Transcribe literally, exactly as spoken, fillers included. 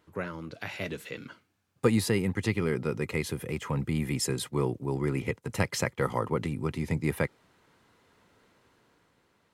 ground ahead of him. But you say in particular that the case of H one B visas will will really hit the tech sector hard. What do you, what do you think the effect